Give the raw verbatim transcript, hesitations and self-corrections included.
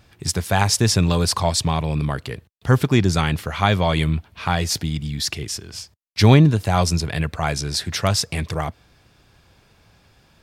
is the fastest and lowest cost model in the market, perfectly designed for high volume, high speed use cases. Join the thousands of enterprises who trust Anthropic.